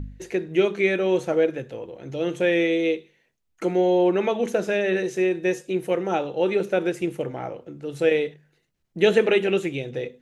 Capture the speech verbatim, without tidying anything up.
es que yo quiero saber de todo. Entonces, como no me gusta ser, ser desinformado, odio estar desinformado. Entonces, yo siempre he dicho lo siguiente.